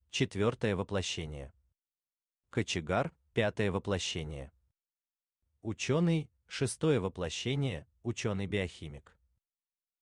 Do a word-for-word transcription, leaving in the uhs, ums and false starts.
четвертое воплощение. Кочегар – пятое воплощение. Ученый – шестое воплощение, ученый-биохимик.